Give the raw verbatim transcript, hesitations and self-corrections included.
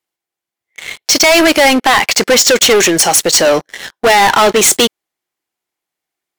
Today we're going back to Bristol Children's Hospital, where I'll be speaking